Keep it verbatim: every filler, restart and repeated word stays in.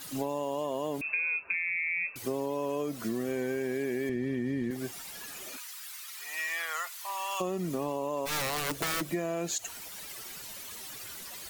from the grave. Here another guest